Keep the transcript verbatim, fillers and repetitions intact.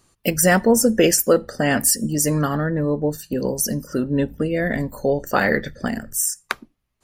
Examples of baseload plants using non-renewable fuels include nuclear and coal-fired plants.